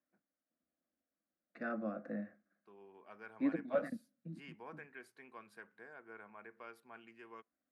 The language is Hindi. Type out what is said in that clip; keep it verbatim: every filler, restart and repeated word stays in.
क्या बात है! तो अगर ये तो हमारे बहुत पास है। जी, बहुत इंटरेस्टिंग कॉन्सेप्ट है। अगर हमारे पास मान लीजिए वर्क